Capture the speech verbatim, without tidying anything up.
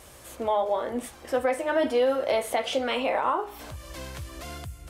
small ones. So first thing I'm gonna do is section my hair off.